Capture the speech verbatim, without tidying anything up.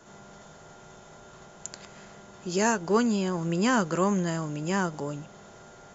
я агония у меня огромная у меня огонь